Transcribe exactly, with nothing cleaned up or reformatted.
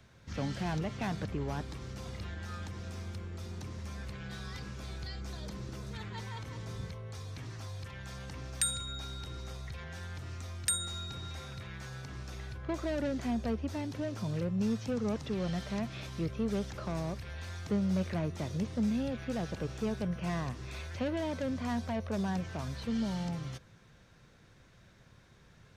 สงครามและการปฏิวัติพวกเราเดินทางไปที่บ้านเพื่อนของเลมมี่ชื่อโรสจัวนะคะอยู่ที่เวสต์คอร์กซึ่งไม่ไกลจากมิสซันเฮดที่เราจะไปเที่ยวกันค่ะใช้เวลาเดินทางไปประมาณสองชั่วโมง